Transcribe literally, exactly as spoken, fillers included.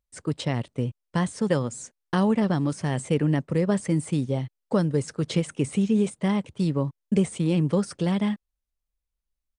Escucharte. Paso dos. Ahora vamos a hacer una prueba sencilla. Cuando escuches que Siri está activo, decí en voz clara: